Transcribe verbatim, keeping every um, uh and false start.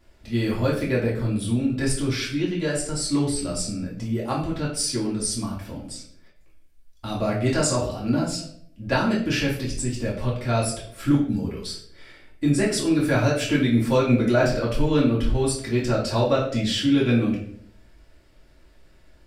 Je häufiger der Konsum, desto schwieriger ist das Loslassen, die Amputation des Smartphones. Aber geht das auch anders? Damit beschäftigt sich der Podcast Flugmodus. In sechs ungefähr halbstündigen Folgen begleitet Autorin und Host Greta Taubert die Schülerinnen und